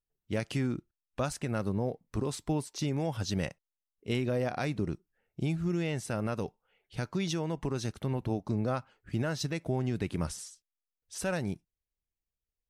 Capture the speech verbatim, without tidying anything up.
野球、バスケなどのプロスポーツチームをはじめ、映画やアイドル、インフルエンサーなどひゃく以上のプロジェクトのトークンがフィナンシェで購入できます。さらに、